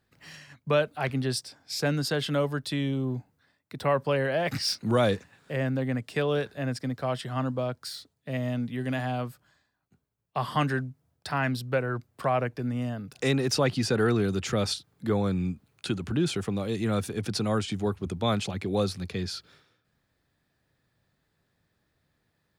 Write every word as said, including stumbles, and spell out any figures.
But I can just send the session over to Guitar Player X. Right. And they're going to kill it, and it's going to cost you a hundred bucks, and you're going to have a hundred times better product in the end. And it's like you said earlier, the trust going to the producer from the, you know, if, if it's an artist you've worked with a bunch, like it was in the case